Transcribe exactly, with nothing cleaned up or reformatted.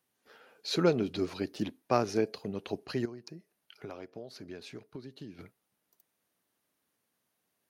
Cela ne devrait-il pas être notre priorité ? La réponse est bien sûr positive.